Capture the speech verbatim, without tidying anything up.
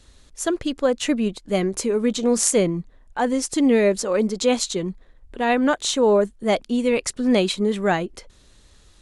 Some people attribute them to original sin, others to nerves or indigestion, but I am not sure that either explanation is right.